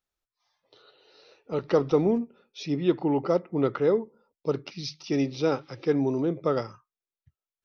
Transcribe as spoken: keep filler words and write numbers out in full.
Al capdamunt s'hi havia col·locat una creu per cristianitzar aquest monument pagà.